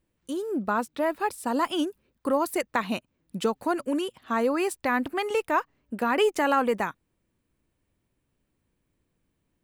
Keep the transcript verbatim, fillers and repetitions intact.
ᱤᱧ bus driver ᱥᱟᱞᱟᱜ ᱤᱧ ᱠᱨᱚᱥ ᱮᱫ ᱛᱟᱦᱮᱸ ᱡᱚᱠᱷᱚᱱ ᱩᱱᱤ ᱦᱟᱭᱳᱭᱮ ᱥᱴᱟᱱᱴᱢᱮᱱ ᱞᱮᱠᱟ ᱜᱟᱹᱰᱤᱭ ᱪᱟᱞᱟᱣ ᱞᱮᱫᱟ ᱾